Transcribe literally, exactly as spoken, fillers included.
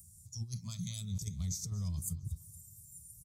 to lick my hand and take my shirt off. And